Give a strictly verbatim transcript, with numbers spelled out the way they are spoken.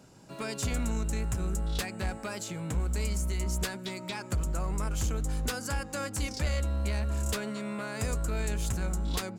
Почему ты тут? Тогда почему ты здесь? Навигатор дал маршрут, но зато теперь я понимаю кое-что. Мой